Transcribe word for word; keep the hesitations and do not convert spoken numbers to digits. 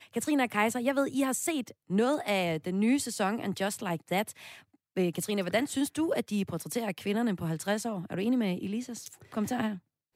Katrine og Kajsa, jeg ved, I har set noget af den nye sæson And Just Like That. Katrine, hvordan synes du, at de portrætterer kvinderne på halvtreds år? Er du enig med Elisas kommentar her?